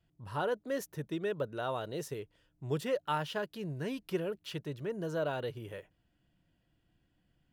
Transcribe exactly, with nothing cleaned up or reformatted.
भारत में स्थिति में बदलाव आने से मुझे आशा की नई किरण क्षितिज में नज़र आ रही है।